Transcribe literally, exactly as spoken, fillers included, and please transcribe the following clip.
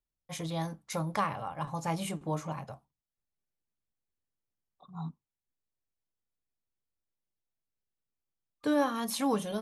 时间整改了，然后再继续播出来的。嗯，对啊，其实我觉得